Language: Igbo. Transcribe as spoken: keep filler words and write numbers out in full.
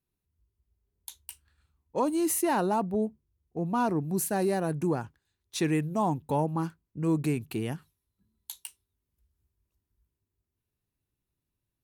Onyeisi ala bụ Umaru Musa Yar'Adua chịrị nnọọ nke ọma n'oge nke ya.